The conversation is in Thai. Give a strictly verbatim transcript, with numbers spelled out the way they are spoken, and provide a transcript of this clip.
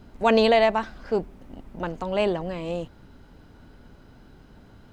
วันนี้เลยได้ปะคือมันต้องเล่นแล้วไง